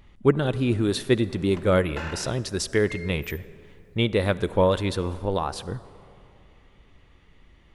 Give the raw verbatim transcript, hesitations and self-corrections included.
Would not he who is fitted to be a guardian, besides the spirited nature, need to have the qualities of a philosopher?